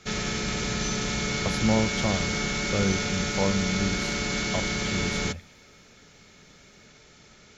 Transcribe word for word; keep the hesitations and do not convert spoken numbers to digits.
A small child buried in fallen leaves up to his neck.